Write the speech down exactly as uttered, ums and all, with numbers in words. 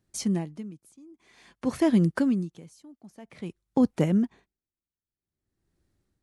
nationale de médecine pour faire une communication consacrée au thème